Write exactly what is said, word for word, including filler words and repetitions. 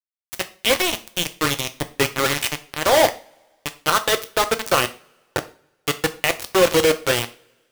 any heat breathing configuration at all. It's not that stuff inside. It's an extra little thing